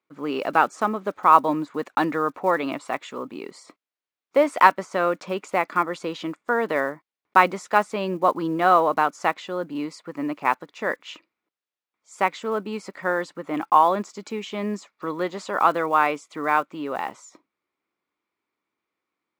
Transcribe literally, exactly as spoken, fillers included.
about some of the problems with underreporting of sexual abuse. This episode takes that conversation further by discussing what we know about sexual abuse within the Catholic Church. Sexual abuse occurs within all institutions, religious or otherwise, throughout the U S